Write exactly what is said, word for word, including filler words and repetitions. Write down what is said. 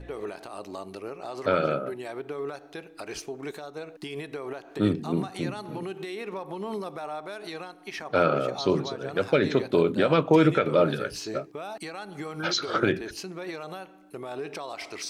devleti adlandırır. Azerbaycan ee. dünyevi devlettir, respublikadır, dini devlet değil. Hı, Ama hı, İran hı. bunu değil ve bununla beraber İran iş yapar. Azerbaycan'ın çok doğru. Ama kuyruk var. Ve İran yönlü devlet etsin ve İran'a deməli calaştırsın.